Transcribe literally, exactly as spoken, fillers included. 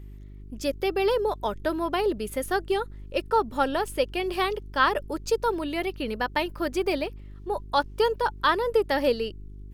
ଯେତେବେଳେ ମୋ ଅଟୋମୋବାଇଲ୍ ବିଶେଷଜ୍ଞ ଏକ ଭଲ ସେକେଣ୍ଡ୍ ହ୍ୟାଣ୍ଡ୍ କାର୍ ଉଚିତ ମୂଲ୍ୟରେ କିଣିବା ପାଇଁ ଖୋଜିଦେଲେ, ମୁଁ ଅତ୍ୟନ୍ତ ଆନନ୍ଦିତ ହେଲି।